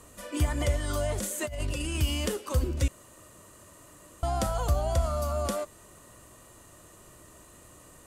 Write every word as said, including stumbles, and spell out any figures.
y anhelo es seguir contigo.